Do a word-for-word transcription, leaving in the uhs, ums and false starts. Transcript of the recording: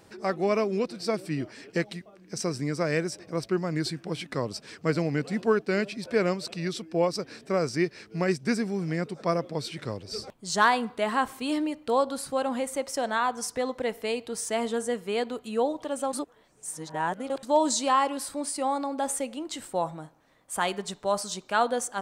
Agora, um outro desafio é que essas linhas aéreas elas permaneçam em Poços de Caldas. Mas é um momento importante e esperamos que isso possa trazer mais desenvolvimento para Poços de Caldas. Já em Terra Firme, todos foram recepcionados pelo prefeito Sérgio Azevedo e outras autoridades. Voos diários funcionam da seguinte forma: saída de Poços de Caldas a